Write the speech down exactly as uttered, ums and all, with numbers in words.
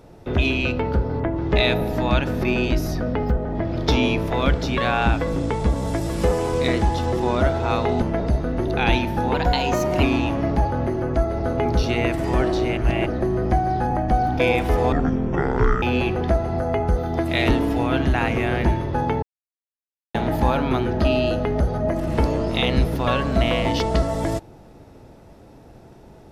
एक F for fish, G for giraffe, H for hound, I for ice cream, J for German, K for kite, L for lion, M for monkey, N for nest.